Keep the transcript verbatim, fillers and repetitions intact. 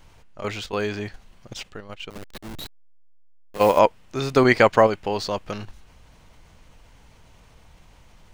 I was just lazy. That's pretty much it. So I'll, this is the week I'll probably pull something.